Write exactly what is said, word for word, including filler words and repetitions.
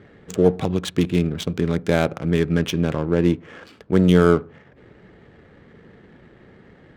for public speaking or something like that. I may have mentioned that already. When you're